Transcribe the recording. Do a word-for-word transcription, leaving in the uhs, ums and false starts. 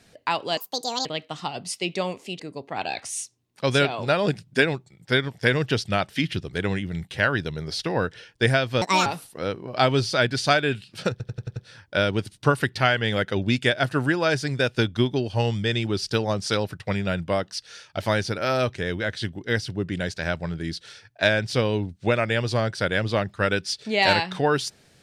outlets, they do like the hubs, they don't feed Google products. Oh, they're so. not only they don't they don't they don't just not feature them. They don't even carry them in the store. They have. A, uh, uh, I was I decided uh, with perfect timing, like a week after realizing that the Google Home Mini was still on sale for twenty-nine bucks. I finally said, "Oh, okay, actually, I guess it would be nice to have one of these." And so went on Amazon because I had Amazon credits. Yeah, and of course.